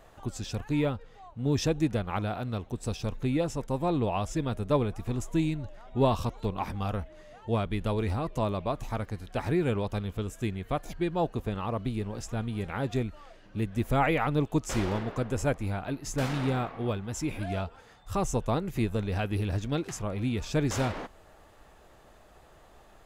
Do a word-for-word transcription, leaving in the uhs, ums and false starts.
القدس الشرقية، مشددا على أن القدس الشرقية ستظل عاصمة دولة فلسطين وخط أحمر. وبدورها طالبت حركة التحرير الوطني الفلسطيني فتح بموقف عربي وإسلامي عاجل للدفاع عن القدس ومقدساتها الإسلامية والمسيحية، خاصة في ظل هذه الهجمة الإسرائيلية الشرسة